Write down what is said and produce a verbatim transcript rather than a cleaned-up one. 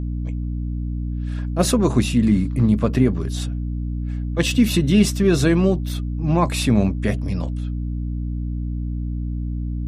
Особых усилий не потребуется. Почти все действия займут максимум пять минут.